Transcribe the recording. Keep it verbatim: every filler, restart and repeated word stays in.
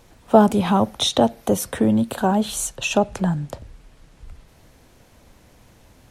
war die Hauptstadt des Königreichs Schottland.